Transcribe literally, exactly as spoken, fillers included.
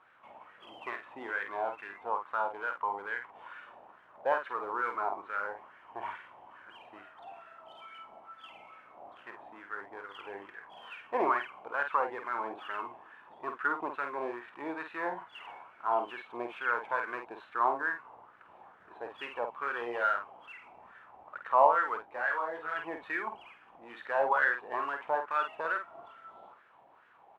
You can't see right now because it's all clouded up over there. That's where the real mountains are. Let's see. Can't see very good over there either. Anyway, but that's where I get my winds from. Improvements I'm going to do this year, um, just to make sure I try to make this stronger, is I think I'll put a, uh, a collar with guy wires on here too. Use guy wires and my tripod setup.